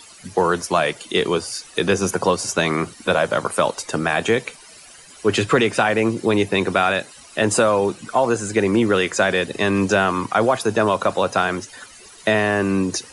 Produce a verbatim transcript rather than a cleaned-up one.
words like it was, this is the closest thing that I've ever felt to magic, which is pretty exciting when you think about it. And so all this is getting me really excited. And um, I watched the demo a couple of times, and